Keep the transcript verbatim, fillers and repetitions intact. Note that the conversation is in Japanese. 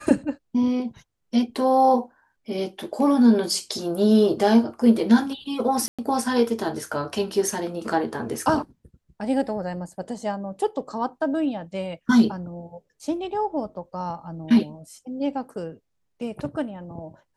えーえっと、えっと、コロナの時期に大学院で何を専攻されてたんですか？研究されに行かれたんですか？あ、ありがとうございます。私、あの、ちょっと変わった分野で、はい、あの、心理療法とか、あはい、の、心理学で、特にあの、